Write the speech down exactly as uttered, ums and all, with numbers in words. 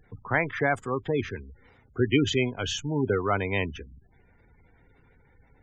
of crankshaft rotation, producing a smoother running engine.